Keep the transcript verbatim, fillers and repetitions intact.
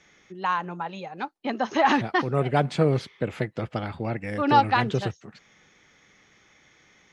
la anomalía, ¿no? Y entonces... O sea, unos ganchos perfectos para jugar. Que unos ganchos. ganchos